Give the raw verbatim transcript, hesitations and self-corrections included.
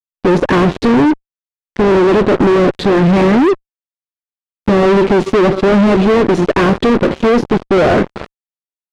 Here's Ashley, going a little bit more to her hair. So you can see the forehead here. This is after, but here's before.